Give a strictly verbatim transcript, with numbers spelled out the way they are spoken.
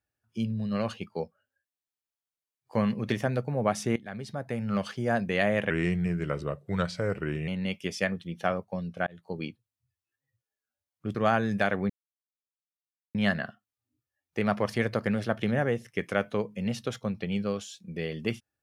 inmunológico, con, utilizando como base la misma tecnología de A R N, de las vacunas A R N que se han utilizado contra el COVID. Cultural darwiniana. Tema, por cierto, que no es la primera vez que trato en estos contenidos del décimo